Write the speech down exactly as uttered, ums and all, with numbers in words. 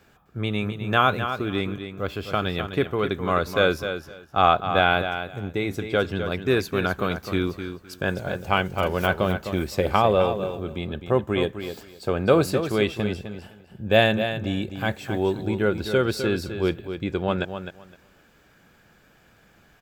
meaning, meaning not including, including Rosh Hashanah and Yom Kippur, where the Gemara says uh, that in days of judgment like this, we're not going to spend our time, uh, we're not going to say Hallel, it would be inappropriate. So in those situations, then the actual leader of the services would be the one that